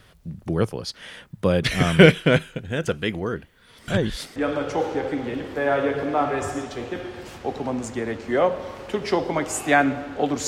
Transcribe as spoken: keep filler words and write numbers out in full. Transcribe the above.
worthless. But um, that's a big word. Yanına çok yakın gelip veya yakından resmini çekip okumanız gerekiyor. Türkçe okumak isteyen olursa